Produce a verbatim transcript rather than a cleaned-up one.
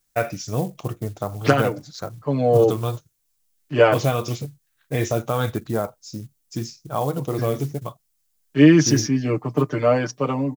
gratis, ¿no? Porque entramos Claro, gratis, o sea, nosotros como no, o ya. sea, nosotros, exactamente, P R, sí, sí, sí. Ah, bueno, pero sabes Sí, el tema. sí, sí, Sí, sí, yo contraté una vez para un-